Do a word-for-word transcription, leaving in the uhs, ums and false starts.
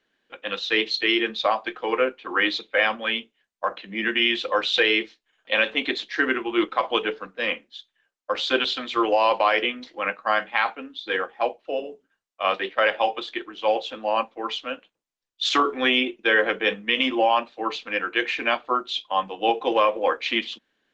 in a safe state in South Dakota to raise a family. Our communities are safe. And I think it's attributable to a couple of different things. Our citizens are law-abiding. When a crime happens, they are helpful. Uh, they try to help us get results in law enforcement. Certainly, there have been many law enforcement interdiction efforts on the local level. Our chiefs